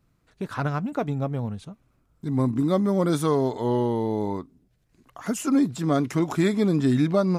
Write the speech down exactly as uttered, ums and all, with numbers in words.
그게 가능합니까? 민간병원에서? 뭐 민간병원에서 어, 할 수는 있지만 결국 그 얘기는 이제 일반